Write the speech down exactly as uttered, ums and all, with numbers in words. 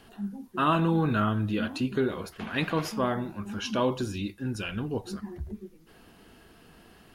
Arno nahm die Artikel aus dem Einkaufswagen und verstaute sie in seinem Rucksack.